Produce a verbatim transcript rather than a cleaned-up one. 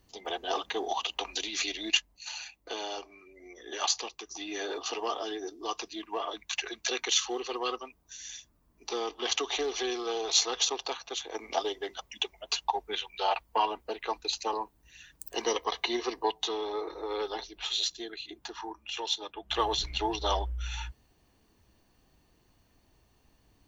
Ik ben elke ochtend om drie, vier uur um, ja, starten die, uh, verwar- laten die hun trekkers voorverwarmen. Daar blijft ook heel veel uh, slagsoort achter. En allee, ik denk dat nu het moment gekomen is om daar paal en perk aan te stellen. En daar een parkeerverbod uh, uh, langs die bussensystemen in te voeren. Zoals ze dat ook trouwens in Roosdaal